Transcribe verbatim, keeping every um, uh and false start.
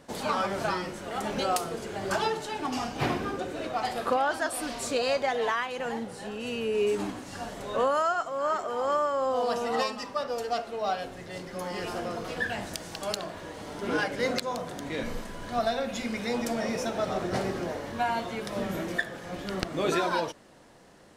Cosa succede all'Iron Gym? Oh oh oh! Ma questi clienti qua dove li va a trovare altri clienti come io? No no? Ah, clienti come? Che? No, l'Iron Gym, i clienti come io Salvatore, dove li trovo? Ma tipo... Noi siamo...